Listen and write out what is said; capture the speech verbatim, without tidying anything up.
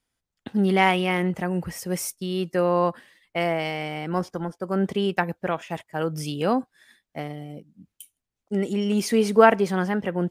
Quindi lei entra con questo vestito, ehm, molto, molto contrita che però cerca lo zio, ehm, n i li suoi sguardi sono sempre